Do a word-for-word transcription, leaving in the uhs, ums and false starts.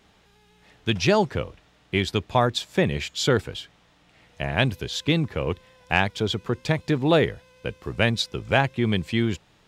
The gel coat is the part's finished surface, and the skin coat acts as a protective layer that prevents the vacuum-infused